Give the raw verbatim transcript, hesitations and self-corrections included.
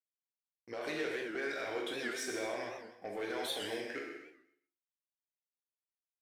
Marie avait eu peine à retenir ses larmes en voyant son oncle